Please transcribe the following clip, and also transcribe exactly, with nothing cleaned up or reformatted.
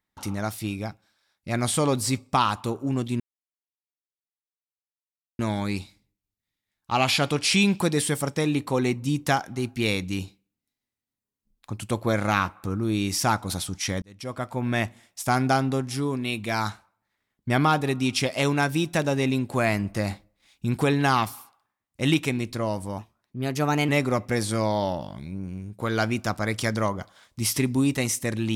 nella figa e hanno solo zippato uno di noi. Ha lasciato cinque dei suoi fratelli con le dita dei piedi. Con tutto quel rap, lui sa cosa succede. Gioca con me, sta andando giù, nigga. Mia madre dice, è una vita da delinquente. In quel N A F, è lì che mi trovo. Il mio giovane negro ha preso in quella vita parecchia droga, distribuita in sterline.